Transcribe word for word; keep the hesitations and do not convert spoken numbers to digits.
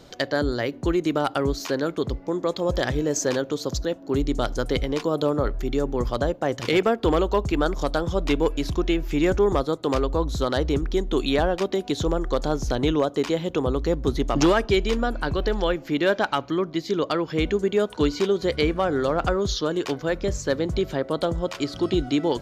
এটা লাইক কৰি দিবা আৰু চেনেলটো পোন প্ৰথমতে আহিলে চেনেলটো সাবস্ক্ৰাইব কৰি দিবা যাতে এনেকুৱা ধৰণৰ ভিডিঅ'বোৰ সদায় পাই থাকা এইবাৰ তোমালোকক কিমান শতাংশ দিব স্কুটি ভিডিঅ'টোৰ মাজত তোমালোকক জনাই দিম কিন্তু ইয়াৰ আগতে কিছুমান কথা জানি লোৱা তেতিয়াহে তোমালোকে বুজি পাবা যোৱা কেইদিনমান আগতে মই ভিডিঅ' এটা আপলোড দিছিলো আৰু সেইটো ভিডিঅ'ত কৈছিলো যে এইবাৰ লৰা আৰু ছোৱালী উভয়কে পঁচল্লিছ শতাংশত স্কুটি দিব